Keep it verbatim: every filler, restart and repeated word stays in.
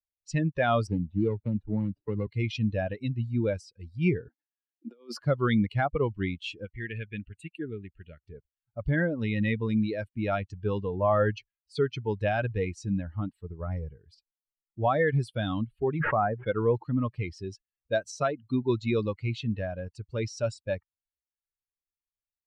ten thousand geofence warrants for location data in the U S a year. Those covering the Capitol breach appear to have been particularly productive, apparently enabling the F B I to build a large, searchable database in their hunt for the rioters. Wired has found forty-five federal criminal cases that cite Google geolocation data to place suspects